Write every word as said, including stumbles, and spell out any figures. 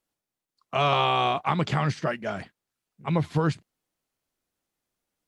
Uh, I'm a Counter-Strike guy. I'm a first